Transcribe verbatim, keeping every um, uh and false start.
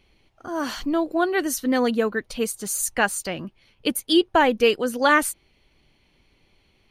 Ugh, no wonder this vanilla yogurt tastes disgusting. Its eat-by date was last...